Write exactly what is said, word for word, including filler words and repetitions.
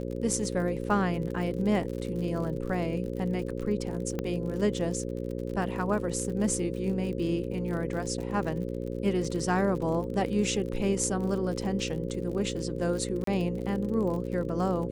This is very fine, I admit, to kneel and pray, and make a pretense of being religious, but however submissive you may be in your address to heaven, it is desirable that you should pay some little attention to the wishes of those who reign and rule here below.